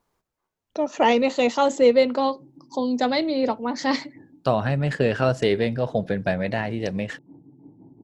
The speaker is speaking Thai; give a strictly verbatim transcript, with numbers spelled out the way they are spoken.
ก็ใครไม่เคยเข้าเซเว่นก็คงจะไม่มีหรอกมั้งคะต่อให้ไม่เคยเข้าเซเว่นก็คงเป็นไปไม่ได้ที่จะไม่